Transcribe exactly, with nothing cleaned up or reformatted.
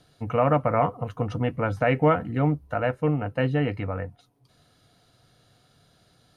incloure, però, els consumibles d'aigua, llum, telèfon, neteja i equivalents.